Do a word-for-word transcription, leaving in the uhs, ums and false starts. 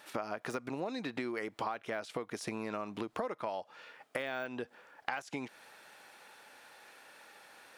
because uh, I've been wanting to do a podcast focusing in on Blue Protocol and asking